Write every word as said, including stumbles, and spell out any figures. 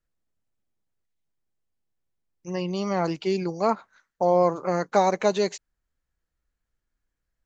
नहीं नहीं, मैं हल्के ही लूंगा। और अ, कार का जो